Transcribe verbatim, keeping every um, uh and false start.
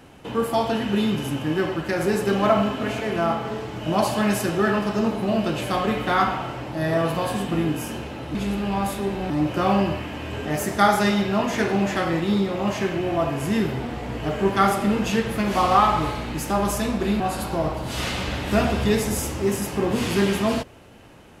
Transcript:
por falta de brindes, entendeu? Porque às vezes demora muito para chegar. O nosso fornecedor não está dando conta de fabricar é, os nossos brindes. No nosso... Então, é, se caso aí não chegou um chaveirinho, não chegou um adesivo, é por causa que no dia que foi embalado estava sem brinde no nosso estoque. Tanto que esses, esses produtos eles não